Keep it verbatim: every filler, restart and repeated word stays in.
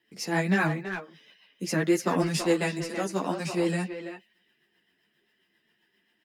Ik zei, nou, ik zou dit wel anders willen en ik zou dat wel anders willen.